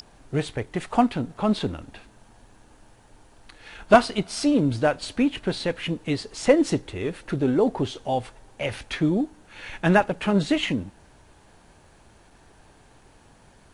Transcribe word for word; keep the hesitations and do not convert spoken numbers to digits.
respective consonant. Thus it seems that speech perception is sensitive to the locus of F two, and that the transition